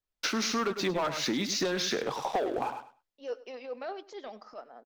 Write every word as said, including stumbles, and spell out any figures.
吃尸的计划谁先谁后啊？有有有没有这种可能？